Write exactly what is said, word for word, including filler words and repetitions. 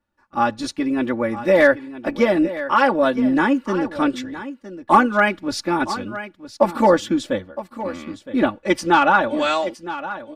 Uh, just getting underway uh, there. Getting underway Again, there. Iowa, Again, ninth in Iowa, the country. Ninth in the country. Unranked Wisconsin. Unranked Wisconsin. Of course, who's favored? Of course, mm. who's favored? You know, it's not Iowa. Well, it's not Iowa.